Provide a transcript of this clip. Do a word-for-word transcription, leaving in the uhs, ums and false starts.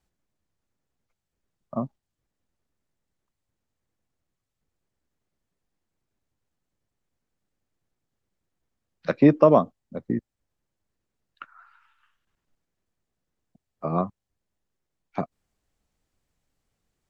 اه. اكيد طبعا اكيد. اه.